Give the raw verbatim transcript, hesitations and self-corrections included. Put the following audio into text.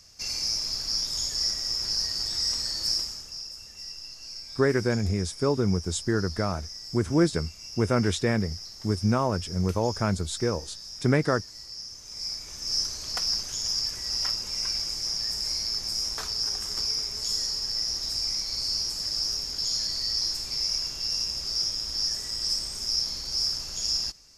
Greater than, and he is filled in with the Spirit of God, with wisdom, with understanding, with knowledge, and with all kinds of skills, to make art.